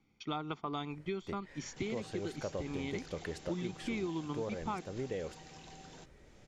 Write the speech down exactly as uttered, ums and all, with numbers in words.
larla falan gidiyorsan isteyerek ya da istemeyerek bu like yolunun bir parçası videosta